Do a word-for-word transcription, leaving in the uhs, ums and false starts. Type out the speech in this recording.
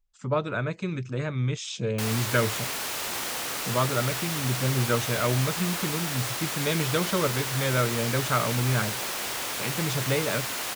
في بعض الاماكن بتلاقيها مش يعني مش دوشه، في بعض الاماكن بتلاقيها مش دوشه، او مثلا ممكن نقول ستين في المية مش دوشه و40% دو يعني دوشه او مدينه عادي. يعني انت مش هتلاقي الاماكن